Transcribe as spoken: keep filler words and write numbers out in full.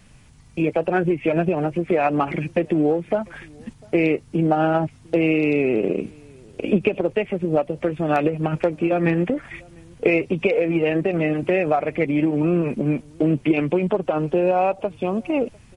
y esta transición hacia una sociedad más respetuosa eh, y más eh, y que protege sus datos personales más proactivamente, eh, y que evidentemente va a requerir un, un, un tiempo importante de adaptación que